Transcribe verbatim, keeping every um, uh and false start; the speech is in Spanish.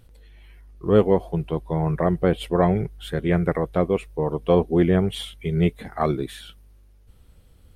Luego, junto con Rampage Brown, serían derrotados por Doug Williams y Nick Aldis.